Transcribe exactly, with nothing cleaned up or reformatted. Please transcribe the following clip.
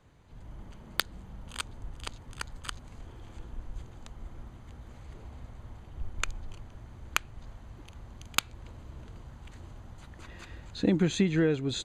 Same procedure as with